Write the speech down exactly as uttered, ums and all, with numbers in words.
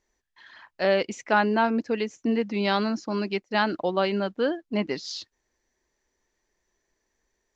Ee, İskandinav mitolojisinde dünyanın sonunu getiren olayın adı nedir?